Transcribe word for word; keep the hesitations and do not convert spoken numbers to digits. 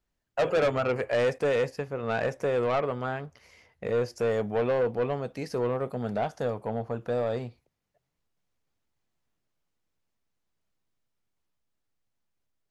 No, pero me refiero a este, este Fernan- este Eduardo, man. Este, ¿vos lo, vos lo metiste, vos lo recomendaste o cómo fue el pedo ahí?